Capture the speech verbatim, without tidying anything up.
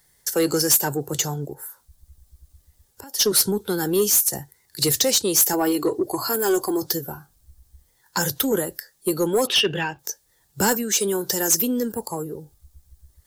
twojego zestawu pociągów. Patrzył smutno na miejsce, gdzie wcześniej stała jego ukochana lokomotywa. Arturek, jego młodszy brat, bawił się nią teraz w innym pokoju.